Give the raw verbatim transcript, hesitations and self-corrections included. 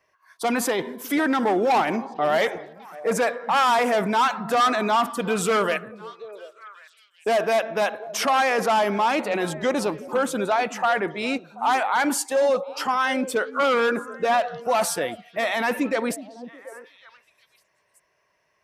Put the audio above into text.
So I'm going to say fear number one, all right, is that I have not done enough to deserve it. That, that, that try as I might, and as good as a person as I try to be, I, I'm still trying to earn that blessing. And, and I think that we...